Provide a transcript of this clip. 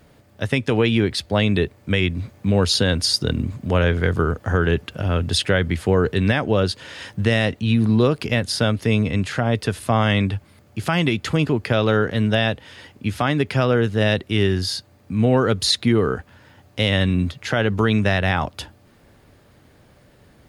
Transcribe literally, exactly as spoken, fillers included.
I think the way you explained it made more sense than what I've ever heard it uh, described before. And that was that you look at something and try to find, you find a twinkle color, and that you find the color that is more obscure and try to bring that out.